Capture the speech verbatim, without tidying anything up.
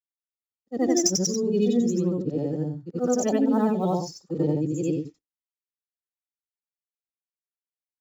That's the two religions they go together because everyone lost could have visited.